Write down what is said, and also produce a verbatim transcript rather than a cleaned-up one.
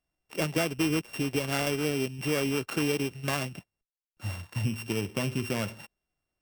I'm glad to be with you again. I really enjoy your creative mind. Thanks, Gary. Thank you so much.